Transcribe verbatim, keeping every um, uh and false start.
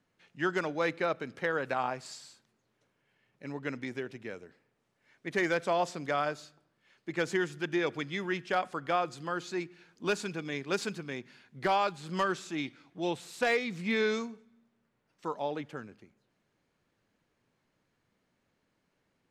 You're going to wake up in paradise, and we're going to be there together. Let me tell you, that's awesome, guys. Because here's the deal. When you reach out for God's mercy, listen to me, listen to me. God's mercy will save you for all eternity.